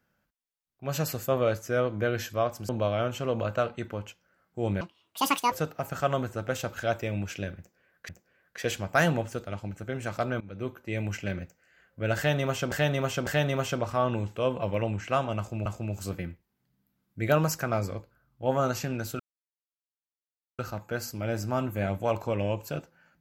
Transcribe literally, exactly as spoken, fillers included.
כמו שהסופר והיוצר ברי שוורץ מספר ברעיון שלו באתר איפוץ', הוא אומר, כשיש רק אופציות אף אחד לא מצפה שהבחירה תהיה מושלמת. כשיש מאתיים אופציות אנחנו מצפים שאחד מהם בדוק תהיה מושלמת. ולכן אם מה שבחרנו הוא טוב אבל לא מושלם, אנחנו, אנחנו מוחזבים. בגלל מסקנה זאת, רוב האנשים נסו לחפש מלא זמן ועברו על כל האופציות,